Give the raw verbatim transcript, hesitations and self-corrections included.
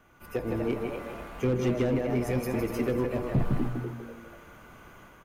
Terminé, George Egan exerce le métier d'avocat.